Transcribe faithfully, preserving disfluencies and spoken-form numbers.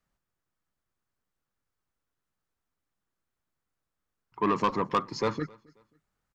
كل فترة بتقعد تسافر؟